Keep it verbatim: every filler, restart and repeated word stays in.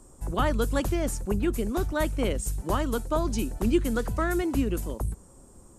Why look like this when you can look like this? Why look bulgy when you can look firm and beautiful?